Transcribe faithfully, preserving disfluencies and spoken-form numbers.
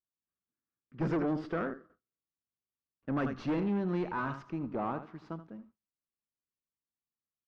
Because it won't start. Am I genuinely asking God for something?